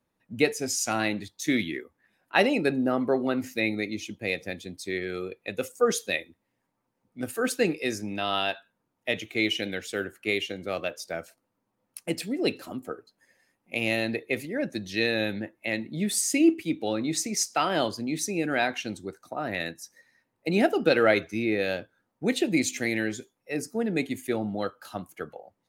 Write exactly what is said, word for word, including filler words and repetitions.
gets assigned to you. I think the number one thing that you should pay attention to, and the first thing, the first thing is not education, their certifications, all that stuff. It's really comfort. And if you're at the gym and you see people and you see styles and you see interactions with clients, and you have a better idea which of these trainers is going to make you feel more comfortable.